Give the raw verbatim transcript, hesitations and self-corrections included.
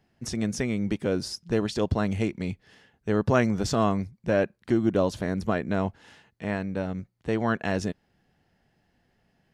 dancing and singing because they were still playing Hate Me. They were playing the song that Goo Goo Dolls fans might know, and um, they weren't as in